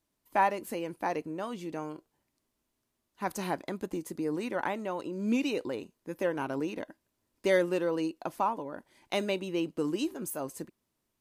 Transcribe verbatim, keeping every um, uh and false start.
emphatic, say emphatic no's. You don't have to have empathy to be a leader. I know immediately that they're not a leader. They're literally a follower. And maybe they believe themselves to be.